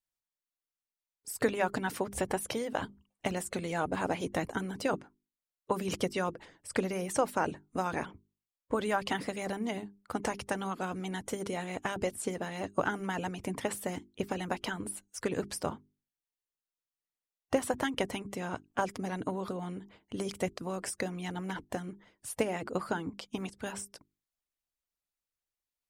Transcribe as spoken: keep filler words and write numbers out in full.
Skulle jag kunna fortsätta skriva eller skulle jag behöva hitta ett annat jobb? Och vilket jobb skulle det i så fall vara? Borde jag kanske redan nu kontakta några av mina tidigare arbetsgivare och anmäla mitt intresse ifall en vakans skulle uppstå? Dessa tankar tänkte jag allt medan oron, likt ett vågskum genom natten, steg och sjönk i mitt bröst.